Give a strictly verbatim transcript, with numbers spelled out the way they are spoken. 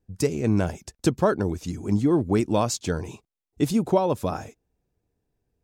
day and night, to partner with you in your weight loss journey. If you qualify,